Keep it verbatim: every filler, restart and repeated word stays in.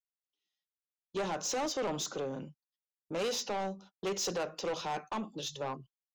Hja hat sels weromskreaun, meastal lit se dat troch har amtnersdwaan.